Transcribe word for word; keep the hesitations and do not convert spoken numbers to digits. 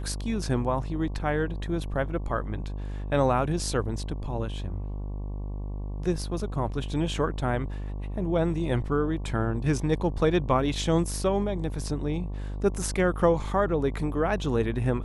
excuse him while he retired to his private apartment and allowed his servants to polish him. This was accomplished in a short time, and when the Emperor returned, his nickel-plated body shone so magnificently that the Scarecrow heartily congratulated him